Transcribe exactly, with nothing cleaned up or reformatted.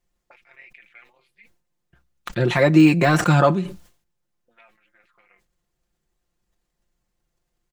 في اماكن، فاهم قصدي؟ الحاجات دي جهاز كهربي؟ لا مش جهاز كهربائي.